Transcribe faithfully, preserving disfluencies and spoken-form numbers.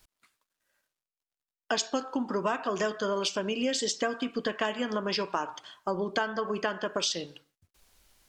Es pot comprovar que el deute de les famílies és deute hipotecari en la major part, al voltant del vuitanta per cent.